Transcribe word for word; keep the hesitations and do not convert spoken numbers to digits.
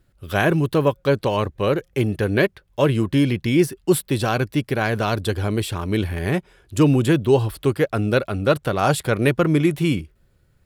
غیر متوقع طور پر، انٹرنیٹ اور یوٹیلیٹیز اس تجارتی کرایہ دار جگہ میں شامل ہیں جو مجھے دو ہفتوں کے اندر اندر تلاش کرنے پر ملی تھی۔